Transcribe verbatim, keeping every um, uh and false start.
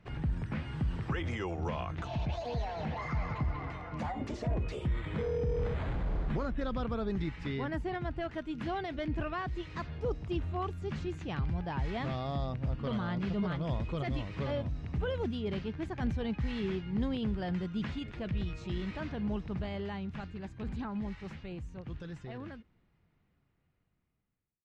Radio Rock. Tanti saluti. Buonasera Barbara Venditti. Buonasera Matteo Catigione, bentrovati a tutti. Forse ci siamo, dai, eh? No, ancora domani, no, domani. No, ancora Senti, no, ancora eh, no. Volevo dire che questa canzone qui, New England di Kid Capici, intanto è molto bella, infatti l'ascoltiamo molto spesso. Tutte le sere. È una